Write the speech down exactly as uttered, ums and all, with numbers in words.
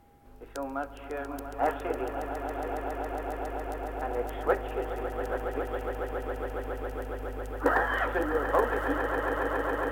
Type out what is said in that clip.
So much um, acid in it, and it switches. So you're holding it.